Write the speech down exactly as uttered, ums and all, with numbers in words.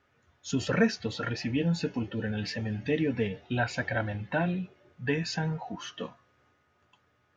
Sus restos recibieron sepultura en el cementerio de La Sacramental de San Justo.